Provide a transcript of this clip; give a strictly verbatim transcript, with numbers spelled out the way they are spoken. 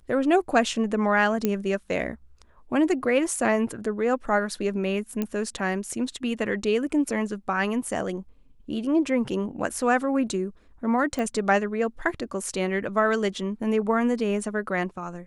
There was no question of the morality of the affair. One of the greatest signs of the real progress we have made since those times seems to be that our daily concerns of buying and selling, eating and drinking, whatsoever we do, are more tested by the real practical standard of our religion than they were in the days of our grandfather.